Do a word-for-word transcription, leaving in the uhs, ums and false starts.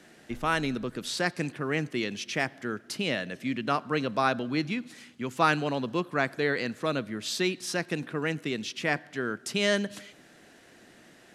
Be finding the book of Second Corinthians chapter ten. If you did not bring a Bible with you, you'll find one on the book rack there in front of your seat. Second Corinthians chapter ten.